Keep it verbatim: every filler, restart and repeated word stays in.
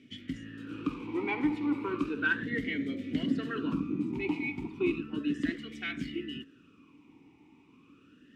Remember to refer to the back of your handbook all summer long to make sure you completed all the essential tasks you need.